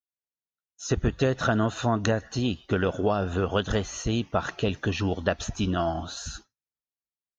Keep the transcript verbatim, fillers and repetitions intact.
C'est peut-être un enfant gâté que le roi veut redresser par quelques jours d'abstinence.